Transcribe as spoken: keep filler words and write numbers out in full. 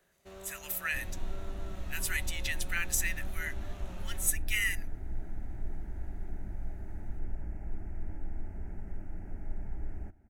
Tell a friend. That's right, D-Gen's proud to say that we're, once again,